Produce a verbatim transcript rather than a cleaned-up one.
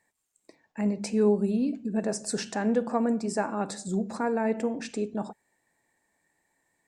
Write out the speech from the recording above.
Eine Theorie über das Zustandekommen dieser Art Supraleitung steht noch.